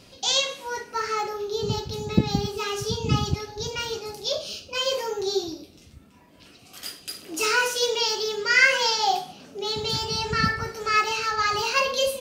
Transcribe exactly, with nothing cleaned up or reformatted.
एक फुट पहाड़ूंगी लेकिन मैं मेरी झांसी नहीं दूंगी, नहीं दूंगी, नहीं दूंगी। झांसी मेरी माँ है, मैं मेरे माँ को तुम्हारे हवाले हरगिज़